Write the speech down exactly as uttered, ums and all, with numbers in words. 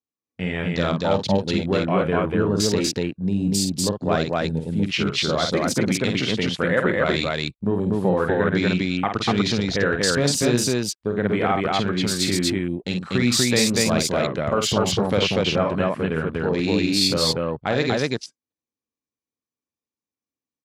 And, and um, ultimately, what, what their real estate, estate needs look like, like in the future. So I think so it's going to be interesting, interesting for everybody, everybody moving, moving forward. forward. There are going to be opportunities, opportunities to pare expenses. There are going to be opportunities to increase things, things like, like uh, personal and professional development for their employees. So I think it's, I think it's